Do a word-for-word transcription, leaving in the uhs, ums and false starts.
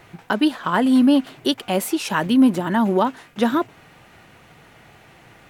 अभी हाल ही में एक ऐसी शादी में जाना हुआ जहाँ